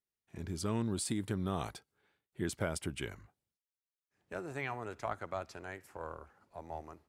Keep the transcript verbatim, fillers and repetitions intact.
and his own received him not. Here's Pastor Jim. The other thing I want to talk about tonight for a moment